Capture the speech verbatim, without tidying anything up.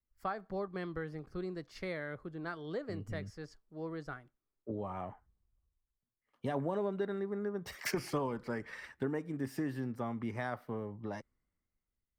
Five board members, including the chair, who do not live in mm-hmm. Texas, will resign. Wow. Yeah, one of them didn't even live in Texas, so it's like they're making decisions on behalf of like